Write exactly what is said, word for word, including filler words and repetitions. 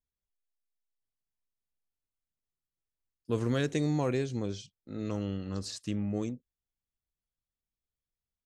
La Vermelha tenho memórias, mas não, não assisti muito.